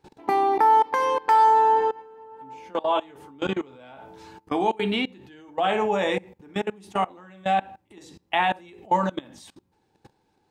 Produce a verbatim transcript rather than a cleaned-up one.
sure a lot of you are familiar with that. But what we need to do right away, the minute we start learning that, is add the ornaments.